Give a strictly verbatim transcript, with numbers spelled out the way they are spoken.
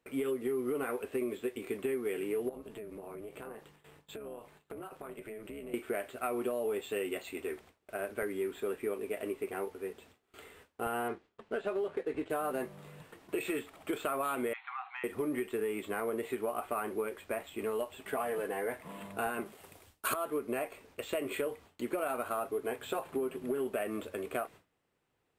you'll, you'll run out of things that you can do really. You'll want to do more and you can't. So from that point of view, do you need threat? I would always say yes you do. Uh, very useful if you want to get anything out of it. Um, let's have a look at the guitar then. This is just how I make them. I've made hundreds of these now and this is what I find works best, you know, lots of trial and error. Um, hardwood neck, essential. You've got to have a hardwood neck. Softwood will bend and you can't.